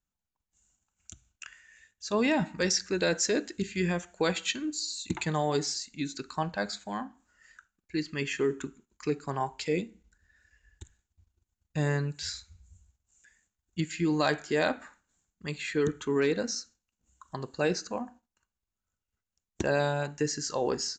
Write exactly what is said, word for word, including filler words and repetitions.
So yeah, basically that's it. If you have questions, you can always use the contacts form. Please make sure to click on OK. And if you like the app, make sure to rate us on the Play Store. Uh, this is always